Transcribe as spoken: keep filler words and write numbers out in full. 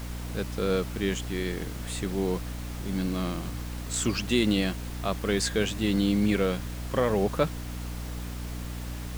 Это прежде всего именно суждение о происхождении мира пророка.